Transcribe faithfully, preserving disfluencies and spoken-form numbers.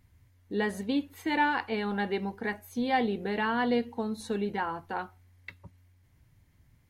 La Svizzera è una democrazia liberale consolidata.